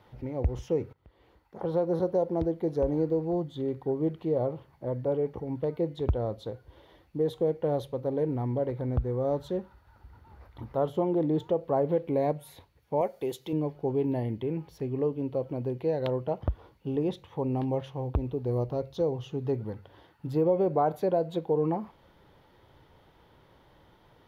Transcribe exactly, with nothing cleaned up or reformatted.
আপনি অবশ্যই। তার সাথে সাথে আপনাদেরকে জানিয়ে দেবো যে Covid care at the rate home package যেটা আছে, বেশ কয়েকটা হাসপাতালের নাম্বার এখানে দেওয়া আছে। তার সঙ্গে list of private labs for testing of Covid nineteen, সেগুলোও কিন্তু আপনাদেরকে এগারোটা লিস্ট ফোন নাম্বার সহ কিন্তু দেওয়া থাকছে, অবশ্যই দেখবেন। যেভাবে বাড়ছে রাজ্যে করোনা,